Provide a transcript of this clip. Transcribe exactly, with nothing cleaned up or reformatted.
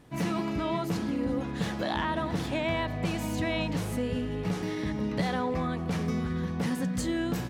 Too close to you, but I don't care if these strangers see that I want you, 'cause I do.